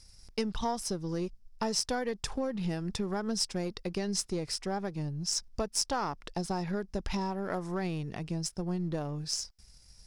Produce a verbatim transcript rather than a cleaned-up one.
Impulsively, I started toward him to remonstrate against the extravagance, but stopped as I heard the patter of rain against the windows.